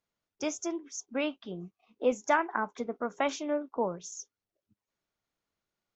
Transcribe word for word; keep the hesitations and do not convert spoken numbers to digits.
Distance braking is done after the professional course.